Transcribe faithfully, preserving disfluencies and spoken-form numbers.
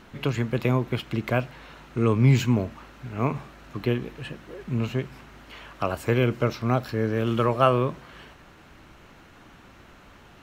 Siempre tengo que explicar lo mismo, ¿no? Porque, no sé, al hacer el personaje del drogado,